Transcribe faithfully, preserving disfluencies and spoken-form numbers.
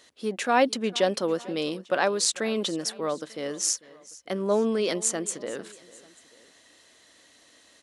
He had tried to be gentle with me, but I was strange in this world of his, and lonely and sensitive.